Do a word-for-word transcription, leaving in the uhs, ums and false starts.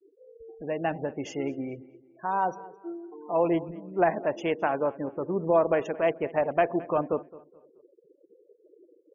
Ez egy nemzetiségi ház, ahol így lehetett sétálgatni ott az udvarba, és akkor egy-két helyre bekukkantott.